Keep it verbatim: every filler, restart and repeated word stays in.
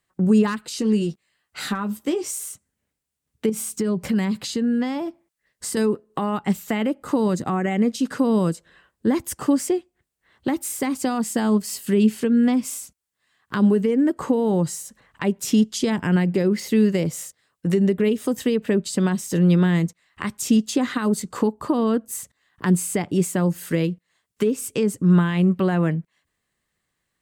we actually have this, this still connection there. So our etheric cord, our energy cord, let's cut it. Let's set ourselves free from this. And within the course, I teach you, and I go through this, within the Grateful Three approach to mastering your mind, I teach you how to cut cords and set yourself free. This is mind-blowing.